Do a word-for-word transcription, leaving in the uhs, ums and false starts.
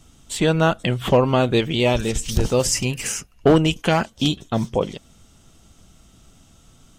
Funciona en forma de viales de dos zinc única y ampolla.